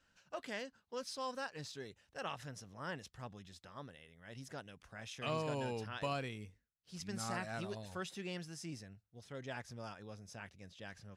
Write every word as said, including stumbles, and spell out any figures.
Okay, well, let's solve that mystery. That offensive line is probably just dominating, right? He's got no pressure. Oh, he's got no time. buddy. He's been Not sacked. He was, first two games of the season, we'll throw Jacksonville out. He wasn't sacked against Jacksonville